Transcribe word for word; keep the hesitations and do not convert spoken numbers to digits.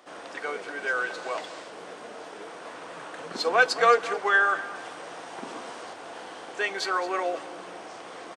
to go through there as well. So let's go to where things are a little